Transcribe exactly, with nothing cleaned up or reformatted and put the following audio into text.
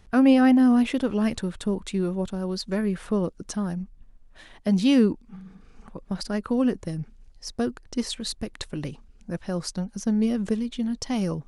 Only I know I should have liked to have talked to you of what I was very full at the time. And you, what must I call it then, spoke disrespectfully of Helston as a mere village in a tale.